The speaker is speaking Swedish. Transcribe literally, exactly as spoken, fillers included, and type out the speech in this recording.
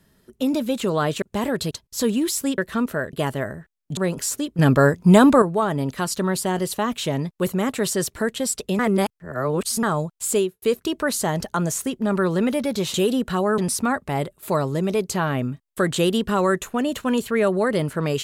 Individualize your better to so you sleep your comfort together. Rank Sleep Number number one in customer satisfaction with mattresses purchased in a now. Save fifty percent on the Sleep Number limited edition J D Power and Smart Bed for a limited time. For J D Power twenty twenty-three award information,